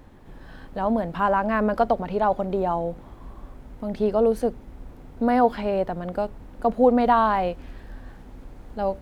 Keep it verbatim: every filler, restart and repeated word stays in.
แล้วเหมือนภาระงานมันก็ตกมาที่เราคนเดียวบางทีก็รู้สึกไม่โอเคแต่มันก็ก็พูดไม่ได้แล้ว